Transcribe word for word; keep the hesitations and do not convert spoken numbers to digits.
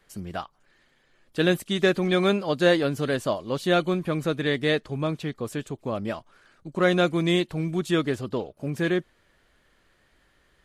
했습니다. 젤렌스키 대통령은 어제 연설에서 러시아군 병사들에게 도망칠 것을 촉구하며 우크라이나군이 동부 지역에서도 공세를